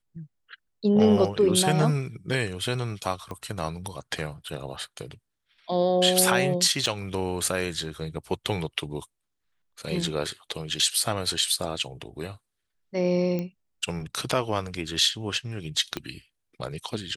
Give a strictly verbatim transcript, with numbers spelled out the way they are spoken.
있는 어, 것도 있나요? 요새는, 네, 요새는 다 그렇게 나오는 것 같아요. 제가 봤을 때도. 십사 어, 인치 정도 사이즈, 그러니까 보통 노트북 네, 사이즈가 보통 이제 십삼에서 십사 정도고요. 네. 좀 크다고 하는 게 이제 십오, 십육 인치급이 많이 커지죠.